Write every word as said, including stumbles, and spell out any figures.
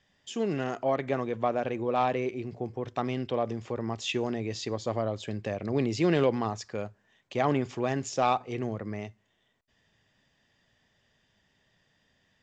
nessun organo che vada a regolare un comportamento lato informazione che si possa fare al suo interno. Quindi sia un Elon Musk che ha un'influenza enorme,